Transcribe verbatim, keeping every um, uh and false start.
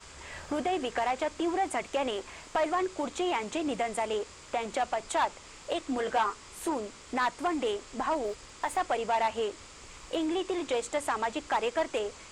हृदयविकाराच्या तीव्र झटक्याने पैलवान कुडचे यांचे निधन झाले। त्यांच्या पश्चात एक मुलगा, सून, नातवंडे, भाऊ असा परिवार आहे। इंगळीतील ज्येष्ठ सामाजिक कार्यकर्ते